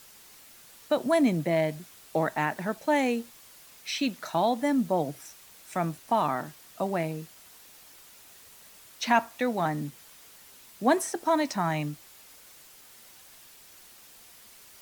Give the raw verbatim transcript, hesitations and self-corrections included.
But when in bed or at her play, she'd call them both from far away. Chapter one. Once upon a time,